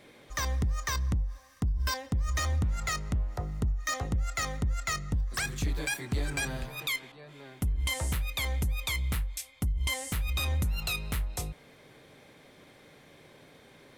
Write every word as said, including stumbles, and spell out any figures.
Звучит офигенно.